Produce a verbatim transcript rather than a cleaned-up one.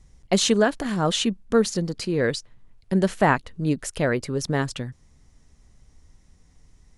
As she left the house, she burst into tears, and the fact Mewks carried to his master.